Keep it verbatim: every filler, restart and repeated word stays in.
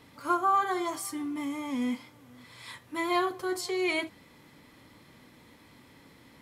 心休め目を閉じ